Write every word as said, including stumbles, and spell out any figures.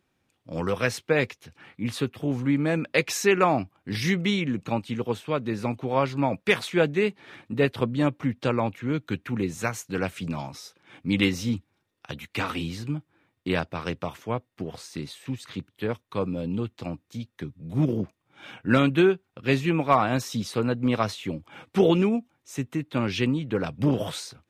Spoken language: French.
On le respecte, il se trouve lui-même excellent, jubile quand il reçoit des encouragements, persuadé d'être bien plus talentueux que tous les as de la finance. Milesi a du charisme et apparaît parfois pour ses souscripteurs comme un authentique gourou. L'un d'eux résumera ainsi son admiration. « Pour nous, c'était un génie de la bourse.